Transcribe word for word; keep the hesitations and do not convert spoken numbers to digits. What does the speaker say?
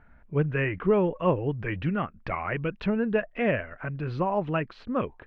When they grow old, they do not die, but turn into air, and dissolve like smoke.